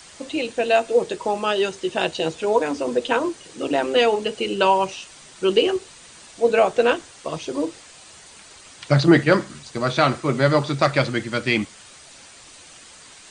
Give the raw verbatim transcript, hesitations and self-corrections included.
får tillfälle att återkomma just i färdtjänstfrågan som bekant. Då lämnar jag ordet till Lars Brodén, Moderaterna. Varsågod. Tack så mycket. Det ska vara kärnfullt. Men jag vill också tacka så mycket för att